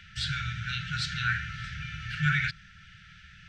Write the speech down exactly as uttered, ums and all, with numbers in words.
to help us by putting us